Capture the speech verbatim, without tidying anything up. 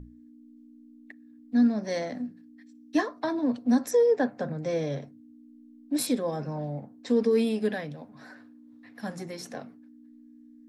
なので、いや、あの、夏だったので、むしろあの、ちょうどいいぐらいの感じでした。